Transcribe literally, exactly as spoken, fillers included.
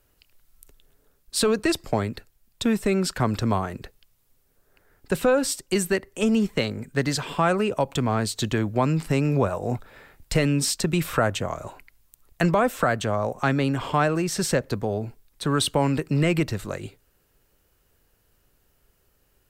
So at this point, two things come to mind. The first is that anything that is highly optimized to do one thing well tends to be fragile. And by fragile, I mean highly susceptible to respond negatively.